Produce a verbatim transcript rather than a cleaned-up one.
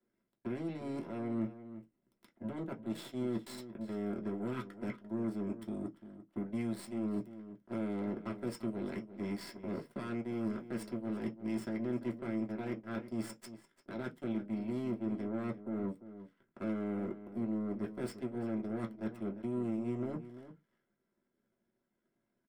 really um, don't appreciate the, the work that goes into producing uh, a festival like this, uh, funding a festival like this, identifying the right artists that actually believe in the work of, uh, you know, the festival and the work that you're doing, you know.